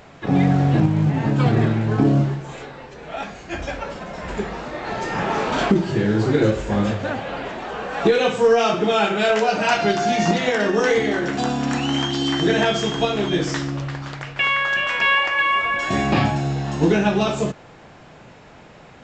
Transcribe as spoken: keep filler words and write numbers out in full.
Who cares? We're gonna have fun. Give it up for Rob. Come on, no matter what happens, he's here. We're here. We're gonna have some fun with this. We're gonna have lots of